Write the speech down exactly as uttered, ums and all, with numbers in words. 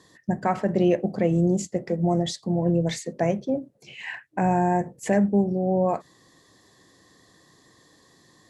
на кафедрі україністики в Монашському університеті. Це було